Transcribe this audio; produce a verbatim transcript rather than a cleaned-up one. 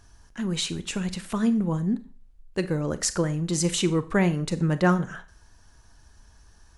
"I wish you would try to find one," the girl exclaimed as if she were praying to the Madonna.